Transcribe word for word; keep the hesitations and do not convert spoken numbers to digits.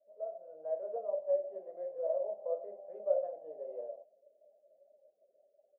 मतलब nitrogen oxide की limit जो है वो तैंतालीस परसेंट की गई है।